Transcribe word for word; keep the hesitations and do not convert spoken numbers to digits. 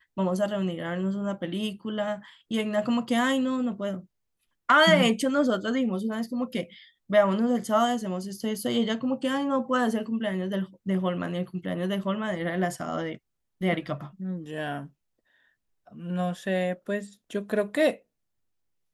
vamos a reunir a vernos una película, y Egna como que, ay, no, no puedo. Ah, de hecho, nosotros dijimos una vez como que, veámonos el sábado, hacemos esto y esto, y ella como que, ay, no puede hacer el cumpleaños del, de Holman, y el cumpleaños de Holman era el asado de, de Erika Pa. Ya, no sé, pues yo creo que